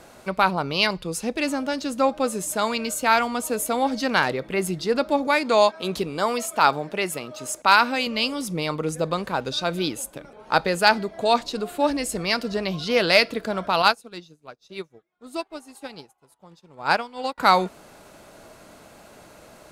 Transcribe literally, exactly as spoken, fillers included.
No parlamento, os representantes da oposição iniciaram uma sessão ordinária presidida por Guaidó, em que não estavam presentes Parra e nem os membros da bancada chavista. Apesar do corte do fornecimento de energia elétrica no Palácio Legislativo, os oposicionistas continuaram no local